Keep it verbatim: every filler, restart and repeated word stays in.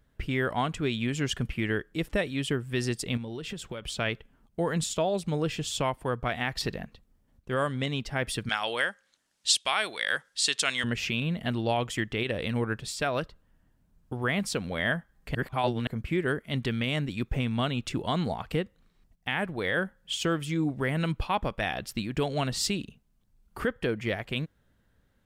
appear onto a user's computer if that user visits a malicious website or installs malicious software by accident. There are many types of malware. Spyware sits on your machine and logs your data in order to sell it. Ransomware can call on a computer and demand that you pay money to unlock it. Adware serves you random pop-up ads that you don't want to see. Cryptojacking